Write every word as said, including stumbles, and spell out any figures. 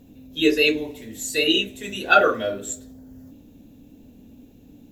He is able to save to the uttermost